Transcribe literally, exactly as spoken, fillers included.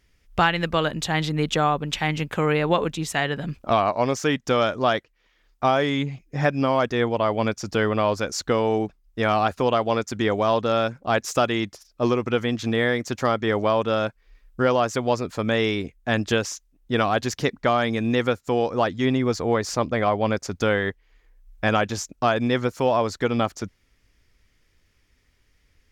biting the bullet and changing their job and changing career, what would you say to them? Uh, honestly, do it. Like, I had no idea what I wanted to do when I was at school. You know, I thought I wanted to be a welder. I'd studied a little bit of engineering to try and be a welder, realized it wasn't for me, and just, you know, I just kept going and never thought, like, uni was always something I wanted to do. And I just, I never thought I was good enough to